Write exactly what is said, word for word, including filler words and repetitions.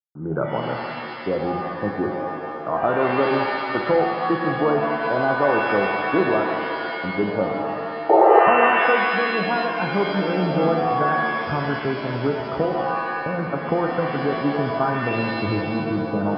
meet up on this. Yeah, dude. Thank you. All right, everybody. For Colt, this is Blake, and as always, say good luck and good time. Alright, folks, there you have it. I hope you enjoyed that conversation with Colt. And, of course, don't forget you can find the link to his YouTube channel